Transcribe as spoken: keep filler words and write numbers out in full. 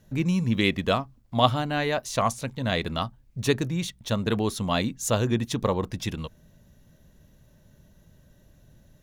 ഭഗിനി നിവേദിത മഹാനായ ശാസ്ത്രജ്ഞനായിരുന്ന ജഗദീശ് ചന്ദ്രബോസുമായി സഹകരിച്ചു പ്രവർത്തിച്ചിരുന്നു.